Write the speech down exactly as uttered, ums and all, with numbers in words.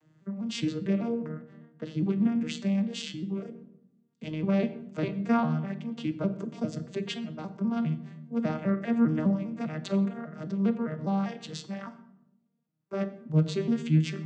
She's a bit older, but he wouldn't understand as she would. Anyway, thank God I can keep up the pleasant fiction about the money without her ever knowing that I told her a deliberate lie just now. But what's in the future